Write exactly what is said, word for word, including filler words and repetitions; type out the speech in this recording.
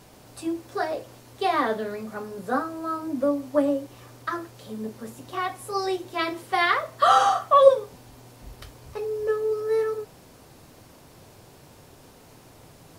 to play, gathering crumbs along the way. Out came the pussycat, sleek and fat. Oh! And no little